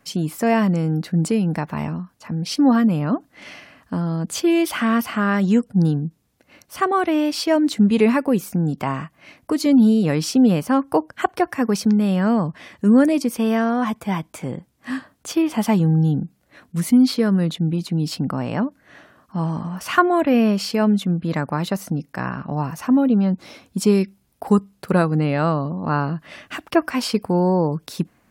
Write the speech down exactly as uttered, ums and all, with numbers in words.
있어야 하는 존재인가 봐요. 참 심오하네요. 어, 칠사사육 님. 삼월에 시험 준비를 하고 있습니다. 꾸준히 열심히 해서 꼭 합격하고 싶네요. 응원해주세요. 하트 하트. 칠사사육 님. 무슨 시험을 준비 중이신 거예요? 어, 삼월에 시험 준비라고 하셨으니까 와, 삼월이면 이제 곧 돌아오네요. 와, 합격하시고 기